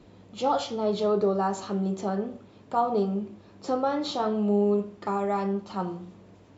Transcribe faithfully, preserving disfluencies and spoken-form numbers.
George Nigel Douglas Hamilton Gao Ning Tharman Shanmugaratnam